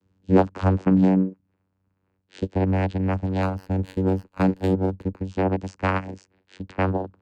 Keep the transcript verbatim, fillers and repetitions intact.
not come from him. She could imagine nothing else, and she was unable to preserve a disguise. She trembled.